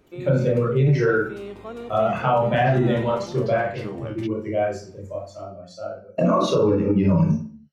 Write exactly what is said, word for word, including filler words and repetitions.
because they were injured, uh, how badly they want to go back and, and be with the guys that they fought side by side with. And also, you know,